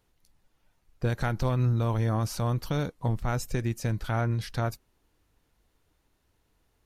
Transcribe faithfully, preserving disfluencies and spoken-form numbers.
Der Kanton Lorient Centre umfasste die zentralen Stadtbezirke